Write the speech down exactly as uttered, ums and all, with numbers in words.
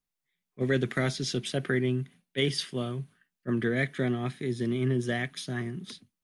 However, the process of separating base flow from direct runoff is an inexact science.